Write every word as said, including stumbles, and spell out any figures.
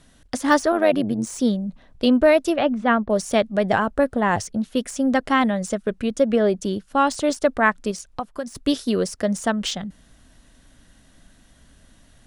As has already been seen, the imperative example set by the upper class in fixing the canons of reputability fosters the practice of conspicuous consumption.